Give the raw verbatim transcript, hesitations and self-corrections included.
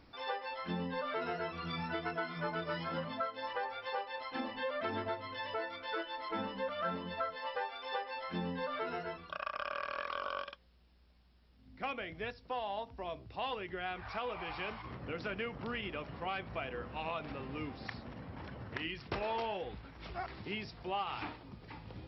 Coming this fall from Polygram Television, there's a new breed of crime fighter on the loose. He's bold. He's fly.